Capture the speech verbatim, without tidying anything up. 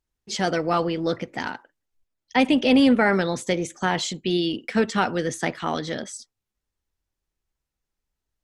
each other while we look at that. I think any environmental studies class should be co-taught with a psychologist.